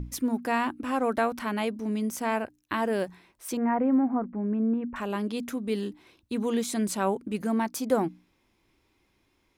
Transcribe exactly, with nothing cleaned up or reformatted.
देशमुखआ भारतआव थानाय बुमिनसार आरो सिङारि महर बुमिननि फालांगि थुबिल इभ'ल्युशन्सआव बिगोमाथि दं।